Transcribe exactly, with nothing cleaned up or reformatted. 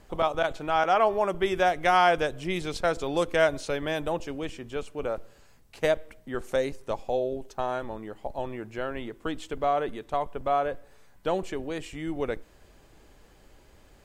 about that tonight. I don't want to be that guy that Jesus has to look at and say, man, don't you wish you just would have kept your faith the whole time on your on your journey? You preached about it, you talked about it. Don't you wish you would have